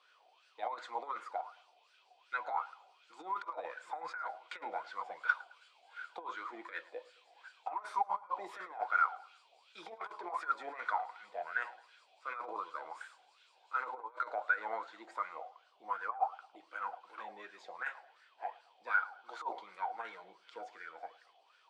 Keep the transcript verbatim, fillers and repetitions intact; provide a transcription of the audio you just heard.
山口もどうですか？なんかズームとかで三者見談しませんか？当時を振り返って、あのスマホハッピーセミナーから生き残ってますよじゅうねんかんみたいなね、そんなところでございます。あの頃若かった山口陸さんも今では立派なご年齢でしょうね。はい、じゃあご送金がないように気をつけてください。